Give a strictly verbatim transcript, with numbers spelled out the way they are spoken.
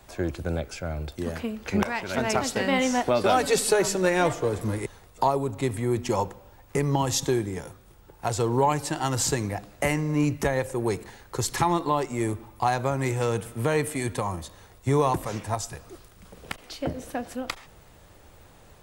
through to the next round. Yeah. Okay, congratulations. Fantastic. Very much. Well done. Can I just say something else, Rosemary? I would give you a job in my studio as a writer and a singer any day of the week, because talent like you I have only heard very few times. You are fantastic. Cheers, thanks a lot.